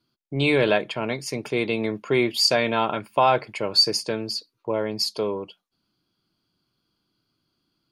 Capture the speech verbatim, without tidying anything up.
New electronics, including improved sonar and fire control systems, were installed.